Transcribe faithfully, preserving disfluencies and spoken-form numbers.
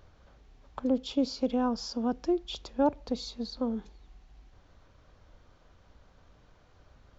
включи сериал сваты четвертый сезон